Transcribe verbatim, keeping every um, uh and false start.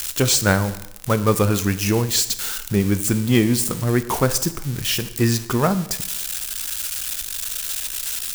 Just now, my mother has rejoiced me with the news that my requested permission is granted.